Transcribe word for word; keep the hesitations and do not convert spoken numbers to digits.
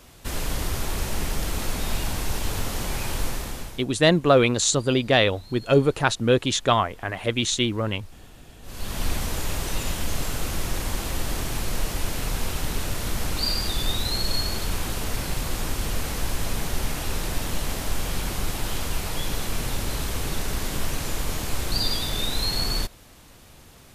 It was then blowing a southerly gale with overcast murky sky and a heavy sea running.